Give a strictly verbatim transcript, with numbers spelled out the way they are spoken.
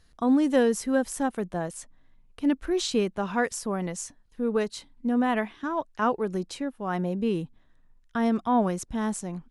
Only those who have suffered thus can appreciate the heart soreness through which, no matter how outwardly cheerful I may be, I am always passing.